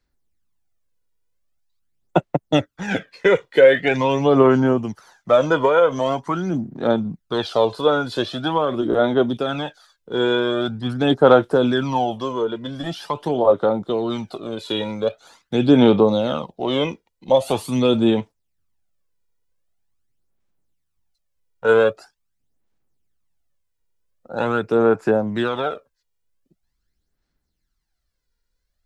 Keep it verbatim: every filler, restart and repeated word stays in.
Yok kanka, normal oynuyordum. Ben de bayağı Monopoly'nin yani beş altı tane çeşidi vardı kanka. Bir tane e, Disney karakterlerinin olduğu böyle bildiğin şato var kanka oyun t- e, şeyinde. Ne deniyordu ona ya? Oyun masasında diyeyim. Evet. Evet evet, yani bir ara